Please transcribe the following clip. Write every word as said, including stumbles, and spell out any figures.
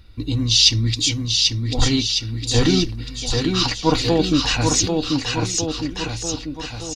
энэ шимэгч шимэгч урыг зориуд зориуд халбарлуулан тарслуулан тарслуулан тарслуулан